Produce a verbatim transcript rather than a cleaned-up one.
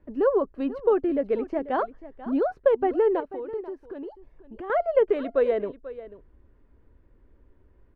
ఓ quiz పోటీలో గెలిచాక news పేపర్లో నా ఫోటో చూసుకుని గాలిలో తేలిపోయాను.